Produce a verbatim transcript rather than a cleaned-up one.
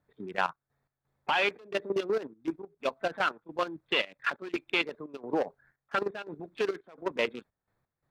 있습니다. 바이든 대통령은 미국 역사상 두 번째 가톨릭계 대통령으로 항상 묵주를 차고 매주